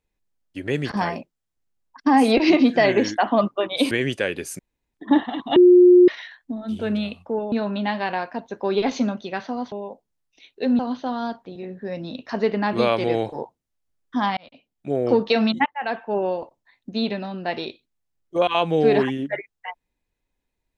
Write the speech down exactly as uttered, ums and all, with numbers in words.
夢みたい。はい。はい、夢みたいでした、本当に。夢みたいです。本当に、こう、海を見ながら、かつ、こう、ヤシの木がさわそう、海さわさわっていう風に風でなびいてる、こう、はい、光景を見ながら、こう、ビール飲んだり、うわ、もういい。プール入ったりみたい。